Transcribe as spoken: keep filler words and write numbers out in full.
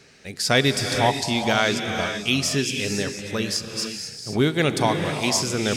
Excited to talk to you guys about aces and their places. And we're going to talk about aces and their